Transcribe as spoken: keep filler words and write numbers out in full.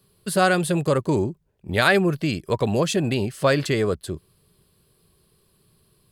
సారాంశం కొరకు న్యాయమూర్తి ఒక మోషన్ని ఫైల్ చేయవచ్చు.